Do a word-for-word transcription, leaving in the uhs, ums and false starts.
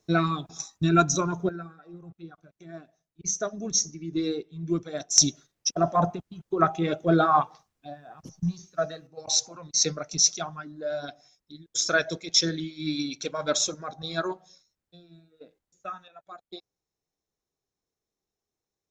nella, nella zona quella europea, perché Istanbul si divide in due pezzi. C'è la parte piccola che è quella eh, a sinistra del Bosforo, mi sembra che si chiama il, il stretto che c'è lì, che va verso il Mar Nero, e sta nella parte